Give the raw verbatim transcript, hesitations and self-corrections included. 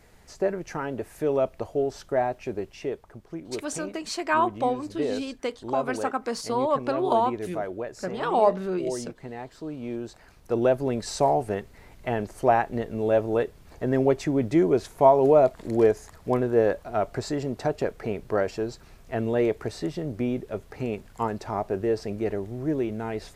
Tipo, você não tem que chegar ao ponto de ter que conversar com a pessoa pelo óbvio. Para mim é óbvio isso. The leveling solvent and flatten it and level it. And then what you would do is follow up with one of the uh, precision touch-up paint brushes and lay a precision bead of paint on top of this and get a really nice